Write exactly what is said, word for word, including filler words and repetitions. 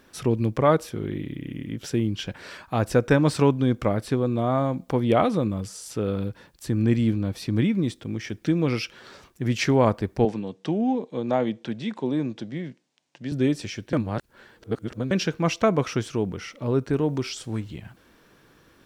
сродну працю і, і все інше. А ця тема сродної праці, вона пов'язана з цим нерівна всім рівність, тому що ти можеш відчувати повноту навіть тоді, коли ну, тобі, тобі здається, що ти в менших масштабах щось робиш, але ти робиш своє.